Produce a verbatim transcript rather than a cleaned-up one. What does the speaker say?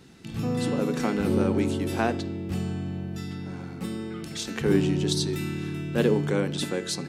So whatever kind of uh, week you've had, uh, I just encourage you just to let it all go and just focus on